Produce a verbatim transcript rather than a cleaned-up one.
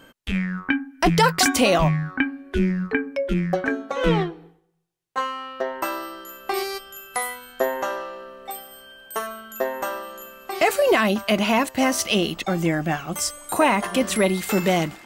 A duck's tail. Every night at half past eight or thereabouts, Quack gets ready for bed.